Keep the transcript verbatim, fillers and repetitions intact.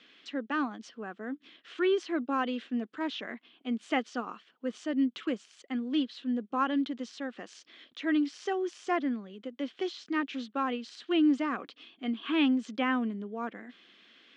her balance, however, frees her body from the pressure, and sets off, with sudden twists and leaps from the bottom to the surface, turning so suddenly that the fish snatcher's body swings out and hangs down in the water.